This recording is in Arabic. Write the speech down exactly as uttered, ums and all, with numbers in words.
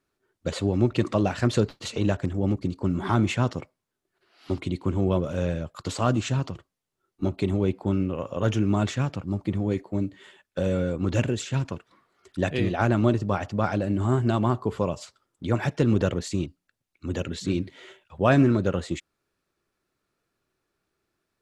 بس هو ممكن طلع خمسة وتسعين، لكن هو ممكن يكون محامي شاطر، ممكن يكون هو اقتصادي شاطر، ممكن هو يكون رجل مال شاطر، ممكن هو يكون مدرس شاطر. لكن إيه؟ العالم ما نتباع اتباع على انه هنا ماكو فرص. اليوم حتى المدرسين المدرسين هوايه من المدرسين